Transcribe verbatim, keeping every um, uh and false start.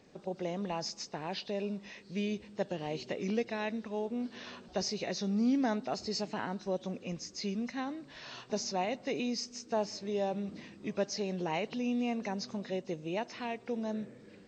Problemlast darstellen wie der Bereich der illegalen Drogen, dass sich also niemand aus dieser Verantwortung entziehen kann. Das Zweite ist, dass wir über zehn Leitlinien ganz konkrete Werthaltungen